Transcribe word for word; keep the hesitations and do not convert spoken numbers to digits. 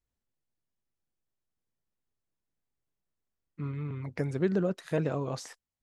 امم الجنزبيل دلوقتي غالي قوي اصلا.